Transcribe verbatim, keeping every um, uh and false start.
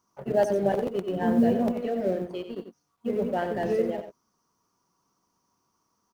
bibazwa n'ibi bihangano byo mu ngeri y'ubuvanganzo nyarwanda.